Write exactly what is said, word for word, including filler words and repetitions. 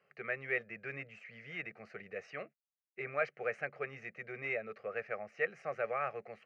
le manuel des données du suivi et des consolidations, et moi je pourrais synchroniser tes données à notre référentiel sans avoir à reconstruire.